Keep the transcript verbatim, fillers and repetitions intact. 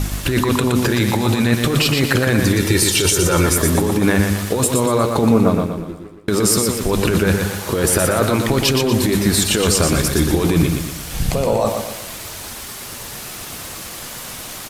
Prije gotovo tri godine, točnije krajem dvije tisuće sedamnaeste. godine, osnovala komunalno za svoje potrebe koje je sa radom počelo u dvije tisuće osamnaestoj. godini. To je ovako.